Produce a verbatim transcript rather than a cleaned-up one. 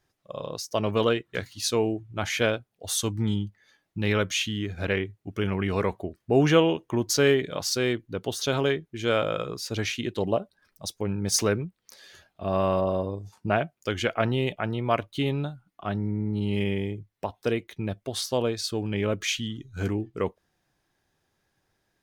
stanovili, jaký jsou naše osobní nejlepší hry uplynulého roku. Bohužel kluci asi nepostřehli, že se řeší i tohle, aspoň myslím. Uh, ne, takže ani, ani Martin, ani Patrik neposlali svou nejlepší hru roku.